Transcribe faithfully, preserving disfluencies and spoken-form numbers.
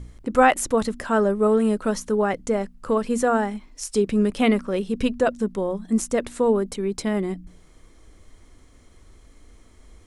The bright spot of colour rolling across the white deck caught his eye. Stooping mechanically, he picked up the ball and stepped forward to return it.